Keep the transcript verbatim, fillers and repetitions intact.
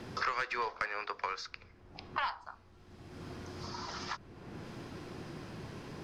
Prowadziło panią do Polski? Praca.